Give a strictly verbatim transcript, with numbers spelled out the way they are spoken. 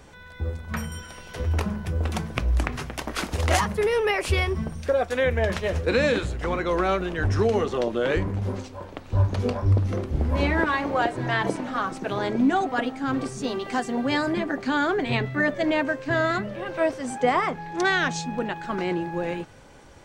Good afternoon, Mayor Shin. Good afternoon, Mayor Shin. It is, if you want to go around in your drawers all day. There I was in Madison Hospital, and nobody come to see me. Cousin Will never come, and Aunt Bertha never come. Aunt Bertha's dead. Ah, she wouldn't have come anyway.